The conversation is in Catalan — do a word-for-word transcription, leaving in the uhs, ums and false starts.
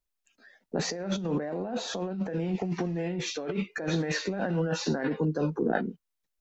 Les seves novel·les solen tenir un component històric que es mescla en un escenari contemporani.